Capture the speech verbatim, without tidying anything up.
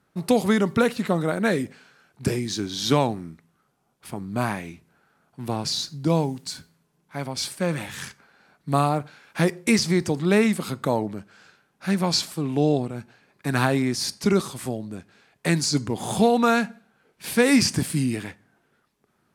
dan toch weer een plekje kan krijgen. Nee, deze zoon van mij was dood. Hij was ver weg. Maar hij is weer tot leven gekomen. Hij was verloren en hij is teruggevonden. En ze begonnen feest te vieren.